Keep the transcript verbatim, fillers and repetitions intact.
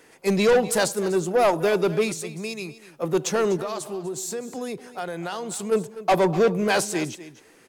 In the Old Testament as well, there the basic meaning of the term gospel was simply an announcement of a good message.